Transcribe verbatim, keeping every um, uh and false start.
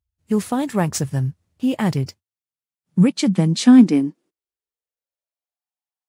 You'll find ranks of them, he added. Richard then chimed in.